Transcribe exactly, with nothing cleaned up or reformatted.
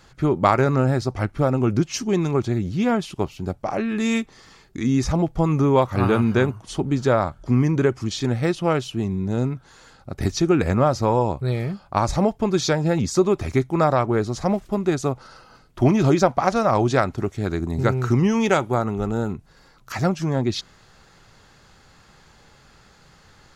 표 마련을 해서 발표하는 걸 늦추고 있는 걸 저희가 이해할 수가 없습니다. 빨리 이 사모펀드와 관련된 아. 소비자, 국민들의 불신을 해소할 수 있는 대책을 내놔서 네. 아 사모펀드 시장이 그냥 있어도 되겠구나라고 해서 사모펀드에서 돈이 더 이상 빠져나오지 않도록 해야 되거든요. 그러니까 음. 금융이라고 하는 거는 가장 중요한 게